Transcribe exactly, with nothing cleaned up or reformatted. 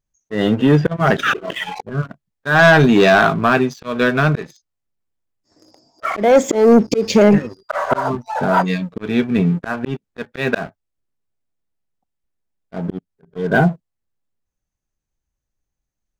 Thank you so much. Yeah. Talia Marisol Hernandez. Present, teacher. Yes, Talia. Good evening. David Cepeda. David Cepeda.